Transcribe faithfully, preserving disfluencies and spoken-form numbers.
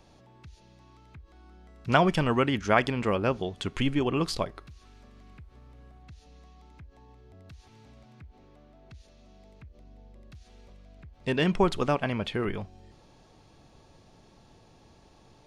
Now we can already drag it into our level to preview what it looks like. It imports without any material.